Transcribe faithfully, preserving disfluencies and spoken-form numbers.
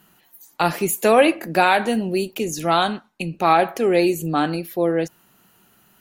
A historic garden week is run in part to raise money for restoration.